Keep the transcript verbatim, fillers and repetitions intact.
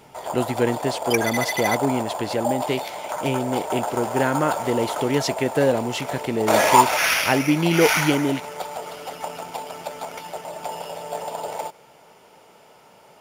los diferentes programas que hago y en especialmente en el programa de la historia secreta de la música que le dediqué al vinilo y en el